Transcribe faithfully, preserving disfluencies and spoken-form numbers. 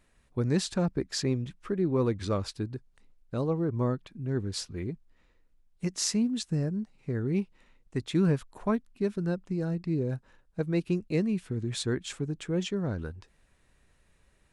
When this topic seemed pretty well exhausted, Ella remarked nervously, "It seems then, Harry, that you have quite given up the idea of making any further search for the treasure island."